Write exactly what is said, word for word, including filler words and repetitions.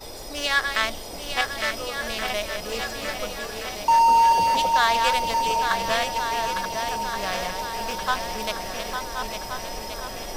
Miya and ഹെർമനയുടെ ഈ കായിക രംഗത്തെ അന്താരാഷ്ട്ര